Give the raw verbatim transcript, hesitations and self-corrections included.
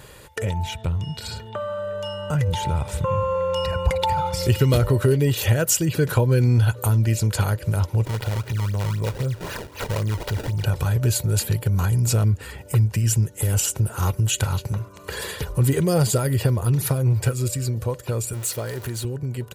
Entspannt einschlafen, der Podcast. Ich bin Marco König, herzlich willkommen an diesem Tag nach Muttertag in der neuen Woche. Ich freue mich, dass du mit dabei bist und dass wir gemeinsam in diesen ersten Abend starten. Und wie immer sage ich am Anfang, dass es diesen Podcast in zwei Episoden gibt.